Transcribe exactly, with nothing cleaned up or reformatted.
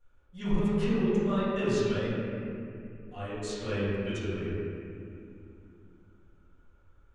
"You have killed my Esme?" I exclaimed bitterly.